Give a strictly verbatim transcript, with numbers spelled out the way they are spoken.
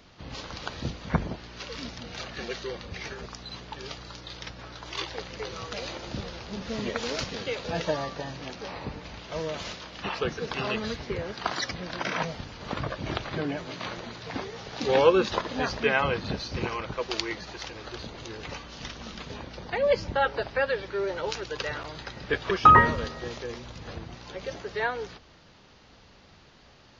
Let go of my shirt. Yeah. That's all right then. Oh, well. Looks like a phoenix. No network. Well, all this, this down is just, you know, in a couple of weeks, just going to disappear. I always thought the feathers grew in over the down. They push it out, I think. I, I guess the down